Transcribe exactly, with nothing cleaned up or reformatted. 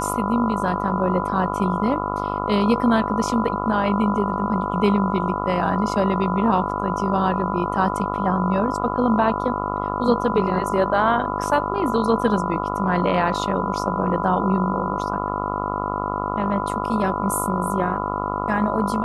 istediğim bir zaten böyle tatildi. Ee, yakın arkadaşım da ikna edince dedim hadi gidelim birlikte yani. Şöyle bir bir hafta civarı bir tatil planlıyoruz. Bakalım belki uzatabiliriz ya da kısaltmayız da uzatırız büyük ihtimalle eğer şey olursa böyle daha uyumlu olursak. Evet, çok iyi yapmışsınız ya. Yani o civar